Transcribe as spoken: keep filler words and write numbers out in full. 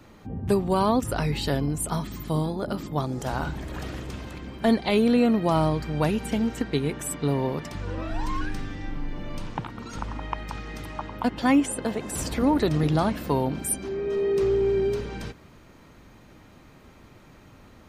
The world's oceans are full of wonder. An alien world waiting to be explored. A place of extraordinary life forms.